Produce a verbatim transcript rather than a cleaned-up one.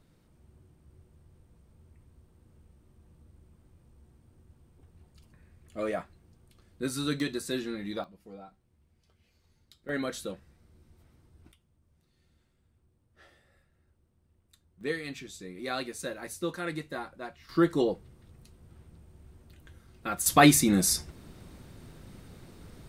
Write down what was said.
Oh yeah, this is a good decision to do that before that. Very much so. Very interesting. Yeah, like I said, I still kind of get that that trickle, that spiciness.